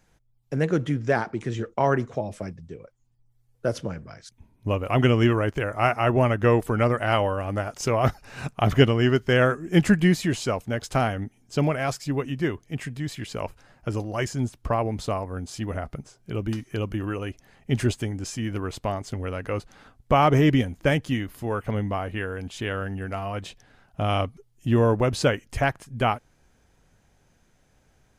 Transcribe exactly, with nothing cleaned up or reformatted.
and then go do that because you're already qualified to do it. That's my advice. Love it. I'm going to leave it right there. I, I want to go for another hour on that. So I, I'm going to leave it there. Introduce yourself next time someone asks you what you do. Introduce yourself as a licensed problem solver and see what happens. It'll be, it'll be really interesting to see the response and where that goes. Bob Habyan, thank you for coming by here and sharing your knowledge. Uh, your website, tact dot